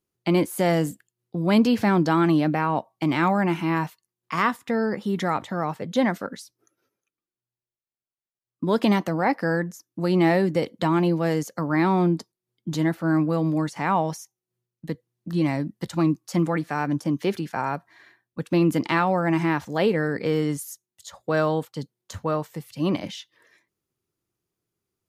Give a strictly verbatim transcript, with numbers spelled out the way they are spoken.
And it says, Wendy found Donnie about an hour and a half after he dropped her off at Jennifer's. Looking at the records, we know that Donnie was around Jennifer and Will Moore's house, but you know, between ten forty-five and ten fifty-five, which means an hour and a half later is twelve to twelve fifteen-ish.